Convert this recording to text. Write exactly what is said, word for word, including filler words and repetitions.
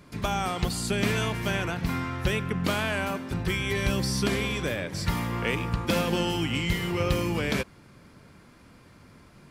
by myself, and I think about the P L C. That's A W O S.